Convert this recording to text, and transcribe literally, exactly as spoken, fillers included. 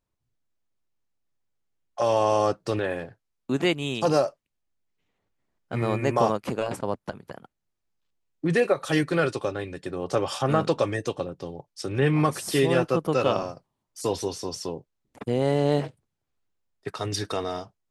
あーっとね、腕に、ただ、あの、うん、まあ、猫の毛が触ったみたいな。腕が痒くなるとかはないんだけど、多分うん。鼻とか目とかだと思う。そう、粘あ、膜系に当たっそういうことか。たら、そうそうそうそう。へえ。って感じかな。